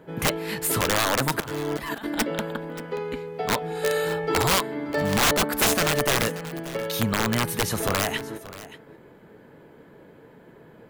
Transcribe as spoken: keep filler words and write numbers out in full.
って、それは俺もか。あ、あ、また靴下投げてある。昨日のやつでしょ、それ。